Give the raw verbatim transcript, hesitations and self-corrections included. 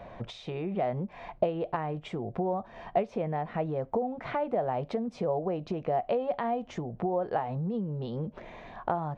持人 A I 主播，而且呢，他也公开的来征求为这个 A I 主播来命名，啊、呃。